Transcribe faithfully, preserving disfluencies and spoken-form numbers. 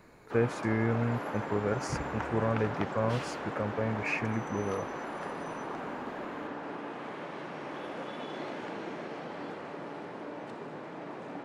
Très sur une controverse entourant les dépenses de campagne de Shelly Glover.